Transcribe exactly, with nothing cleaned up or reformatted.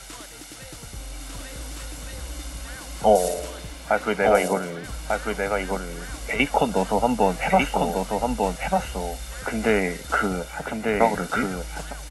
어. 아, 그 내가 어. 이거를, 아, 그 내가 이거를 베이컨 넣어서 한번 해봤어. 베이컨 넣어서 한번 해봤어. 근데 그, 근데 그, 살짝